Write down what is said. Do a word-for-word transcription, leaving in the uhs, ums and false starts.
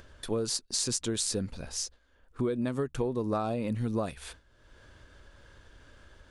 'Twas Sister Simplice, who had never told a lie in her life.